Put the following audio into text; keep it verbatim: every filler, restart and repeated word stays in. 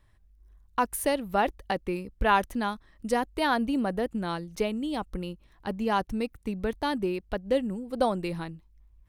ਅਕਸਰ ਵਰਤ ਅਤੇ ਪ੍ਰਾਰਥਨਾ ਜਾਂ ਧਿਆਨ ਦੀ ਮਦਦ ਨਾਲ ਜੈਨੀ ਆਪਣੇ ਅਧਿਆਤਮਿਕ ਤੀਬਰਤਾ ਦੇ ਪੱਧਰ ਨੂੰ ਵਧਾਉਂਦੇ ਹਨ।